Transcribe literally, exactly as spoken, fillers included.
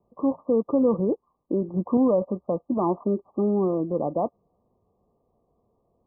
courses colorées. Et du coup, cette fois-ci, bah, en fonction euh, de la date,